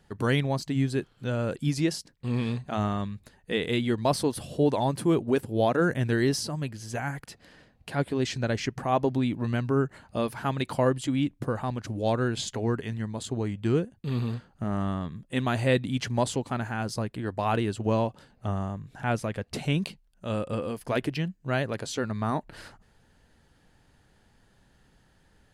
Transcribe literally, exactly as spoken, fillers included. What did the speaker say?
your brain wants to use it uh, easiest. Mm-hmm. Um, it, it, your muscles hold onto it with water, and there is some exact calculation that I should probably remember of how many carbs you eat per how much water is stored in your muscle while you do it. Mm-hmm. Um, in my head, each muscle kind of has, like your body as well, um, has like a tank uh, of glycogen, right? Like a certain amount.